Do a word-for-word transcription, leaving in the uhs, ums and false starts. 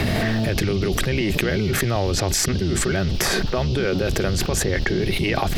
Etterlot Bruckner likevel finalesatsen ufullendt, da han døde etter en spasertur i Aten.